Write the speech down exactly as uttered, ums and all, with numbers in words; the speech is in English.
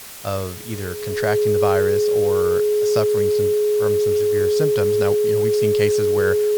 of either contracting the virus or suffering some, from some severe symptoms. Now, you know, we've seen cases where